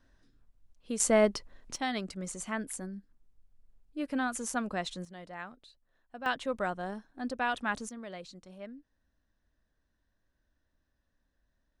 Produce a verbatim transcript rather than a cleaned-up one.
he said, turning to Missus Hanson. "You can answer some questions, no doubt, about your brother and about matters in relation to him."